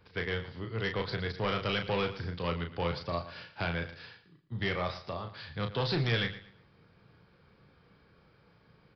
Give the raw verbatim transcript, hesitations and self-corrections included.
tekee rikoksen, niin voidaan tälleen poliittisin toimin poistaa hänet virastaan. Ja on tosi mielenkiintoista